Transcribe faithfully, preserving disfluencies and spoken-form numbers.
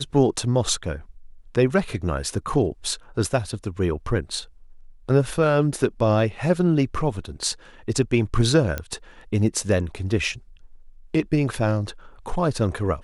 was brought to Moscow, they recognized the corpse as that of the real prince, and affirmed that by heavenly providence it had been preserved in its then condition, it being found quite uncorrupt.